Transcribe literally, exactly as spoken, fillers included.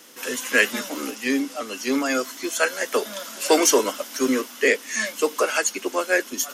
失礼、日本の 10, あのじゅうまんえんは普及されないと、総務省の発表によって、そこから弾き飛ばされている人